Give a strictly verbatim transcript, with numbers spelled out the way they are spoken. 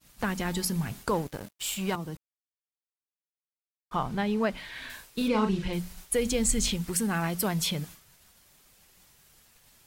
大家就是买够的需要的。好，那因为医疗理赔这件事情不是拿来赚钱的，